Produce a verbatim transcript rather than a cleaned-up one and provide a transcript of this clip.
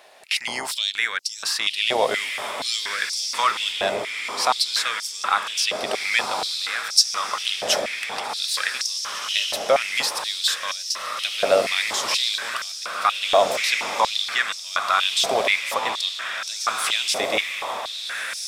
knive fra elever. De har set elever øve udøve vold mod hinanden. Samtidig så har vi fået aktindsigt i dokumenter, hvor lærer fortæller om at give to livet forældre, at børn mistrives, og at der bliver lavet mange sociale underretninger om f.eks. vold i hjemmet, og at der er en stor del forældre, der ikke vil fjerne det idé.